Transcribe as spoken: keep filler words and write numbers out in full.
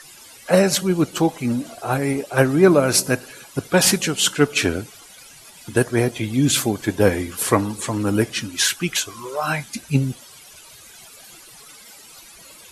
as we were talking, I, I realized that the passage of Scripture that we had to use for today from, from the lectionary speaks right in